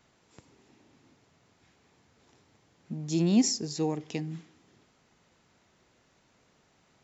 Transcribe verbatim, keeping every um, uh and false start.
денис зоркин